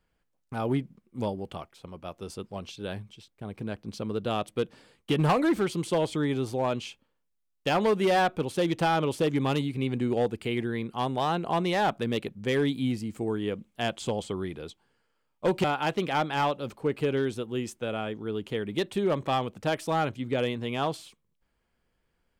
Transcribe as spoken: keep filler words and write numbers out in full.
Uh, we well, we'll talk some about this at lunch today, just kind of connecting some of the dots. But getting hungry for some Salsaritas lunch, download the app. It'll save you time. It'll save you money. You can even do all the catering online on the app. They make it very easy for you at Salsaritas. Okay, uh, I think I'm out of quick hitters, at least that I really care to get to. I'm fine with the text line. If you've got anything else,